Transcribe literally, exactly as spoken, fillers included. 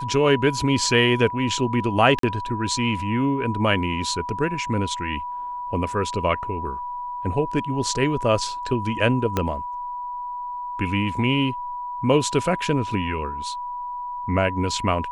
joy bids me say that we shall be delighted to receive you and my niece at the British Ministry on the first of October, and hope that you will stay with us till the end of the month. Believe me, most affectionately yours, Magnus Mountgarden.